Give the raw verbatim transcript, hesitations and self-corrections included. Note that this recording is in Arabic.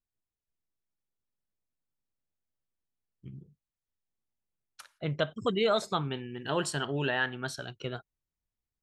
انت بتاخد ايه اصلا من من اول سنه اولى يعني مثلا كده؟